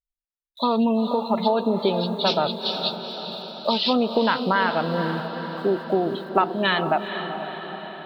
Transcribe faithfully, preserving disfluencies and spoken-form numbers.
เออมึงกูขอโทษจริงๆแต่แบบเออช่วงนี้กูหนักมากอะมึงกูกูรับงานแบบ